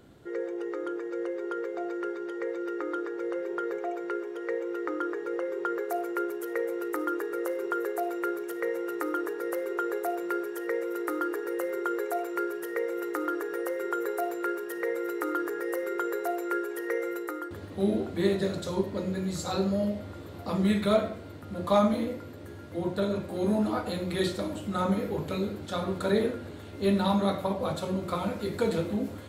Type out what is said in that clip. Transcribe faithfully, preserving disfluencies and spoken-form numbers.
હું બે હજાર ચૌદ પંદરની સાલમાં અમીરગઢ મુકામે hotel corona and guest house નામે હોટલ ચાલુ કરેલ। એ નામ રાખવા પાછળનું કારણ એક જ હતું